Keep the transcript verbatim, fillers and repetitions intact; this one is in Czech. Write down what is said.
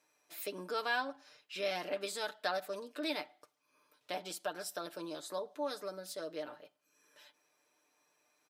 fingoval, že je revizor telefonních linek. Tehdy spadl z telefonního sloupu a zlomil si obě nohy.